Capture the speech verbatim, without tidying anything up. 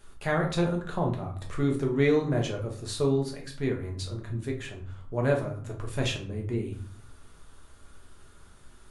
Character and conduct prove the real measure of the soul's experience and conviction, whatever the profession may be.